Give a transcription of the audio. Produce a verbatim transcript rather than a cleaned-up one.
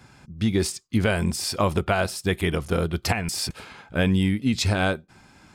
biggest events of the past decade, of the, the tenths. And you each had